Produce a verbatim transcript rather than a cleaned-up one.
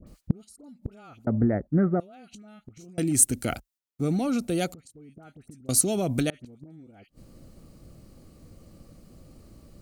Плюском правда, блядь, незалежна журналістика. Ви можете якось поєднати ці два слова, блядь, в одному реченні?